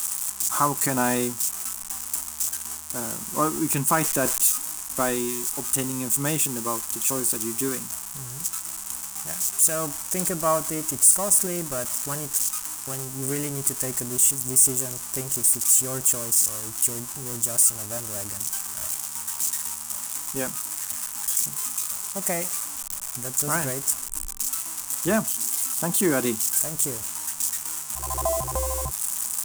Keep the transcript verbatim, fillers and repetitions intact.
how can I uh, well, we can fight that by obtaining information about the choice that you're doing. Mm-hmm. Yeah. So think about it. It's costly, but when it when you really need to take a de- decision, think if it's your choice or you're, you're just in a bandwagon. Right? Yeah. Okay. That was right. Great. Yeah. Thank you, Adi. Thank you.